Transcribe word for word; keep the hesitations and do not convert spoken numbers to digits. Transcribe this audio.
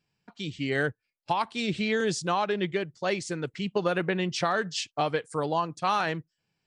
hockey here. Hockey here is not in a good place, and the people that have been in charge of it for a long time